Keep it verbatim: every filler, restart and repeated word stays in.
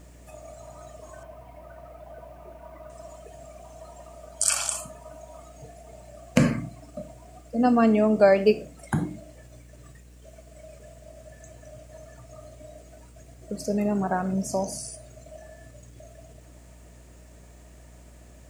Ito naman yung garlic. Gusto nila maraming sauce.